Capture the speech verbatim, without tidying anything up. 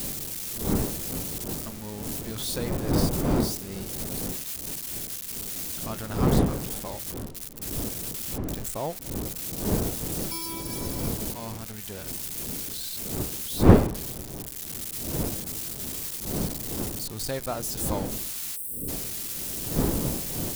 And we'll, we'll save this as the... I don't know how to spell default. Default? Or how do we do it? Save. So we'll save that as default.